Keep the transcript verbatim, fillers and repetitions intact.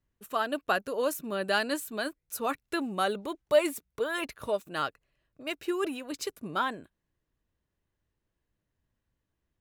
طوفانہ پتہٕ اوس میدانس منٛز ژھۄٹھ تہٕ ملبہ پٔزۍ پٲٹھۍ خوفناک۔ مےٚ پھیوٗر یہ وٕچھتھ من۔